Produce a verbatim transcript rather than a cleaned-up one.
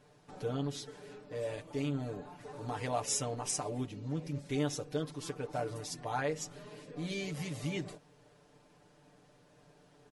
anos, é, tenho uma relação na saúde muito intensa, tanto com os secretários municipais, e vivido